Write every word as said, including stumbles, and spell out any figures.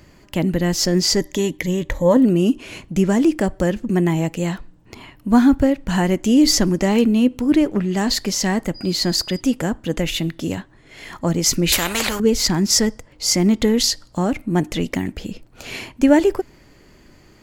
Canberra संसद के great hall में दिवाली का पर्व मनाया गया। वहाँ पर भारतीय समुदाय ने पूरे उल्लास के साथ अपनी संस्कृति का प्रदर्शन किया और इसमें शामिल हुए सांसद, सेनेटर्स और मंत्रीगण भी। दिवाली को